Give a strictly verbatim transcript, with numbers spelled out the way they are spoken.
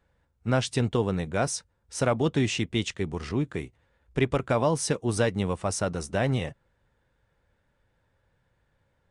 Наш тинтованный ГАЗ с работающей печкой-буржуйкой припарковался у заднего фасада здания,